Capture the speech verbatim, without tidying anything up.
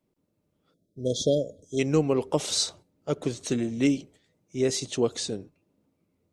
Maca yennum lqefṣ akked tlelli i as-yettwakksen.